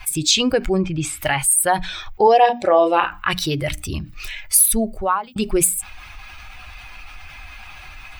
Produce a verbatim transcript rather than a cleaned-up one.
Questi cinque punti di stress, ora prova a chiederti su quali di questi